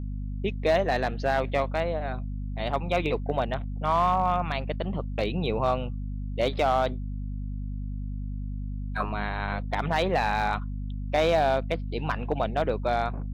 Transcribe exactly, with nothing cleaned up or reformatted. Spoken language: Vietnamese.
thiết kế lại làm sao cho cái uh, hệ thống giáo dục của mình á nó mang cái tính thực tiễn nhiều hơn, để cho nào mà cảm thấy là cái uh, cái điểm mạnh của mình nó được uh,